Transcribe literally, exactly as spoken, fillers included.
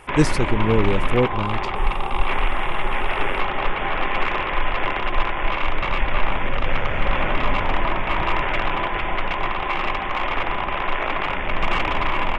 This took him nearly a fortnight.